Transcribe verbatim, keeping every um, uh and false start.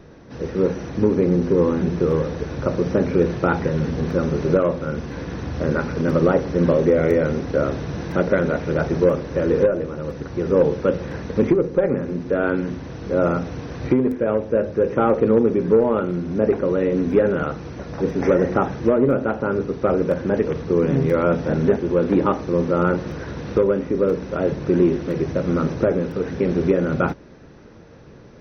If we're moving into, into a couple of centuries back in, in terms of development, and actually never liked in Bulgaria, and uh, my parents actually got divorced fairly early when I was six years old. But when she was pregnant, um, uh, she really felt that the child can only be born medically in Vienna. This is where the top, well, you know, at that time this was probably the best medical school in Europe, and this is where the hospitals are. So when she was, I believe, maybe seven months pregnant, so she came to Vienna back.